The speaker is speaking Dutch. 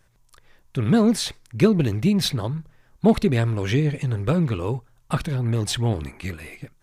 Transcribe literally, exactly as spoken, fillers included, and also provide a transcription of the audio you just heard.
Toen Mills Gilbert in dienst nam, mocht hij bij hem logeren in een bungalow achteraan Mills' woning gelegen.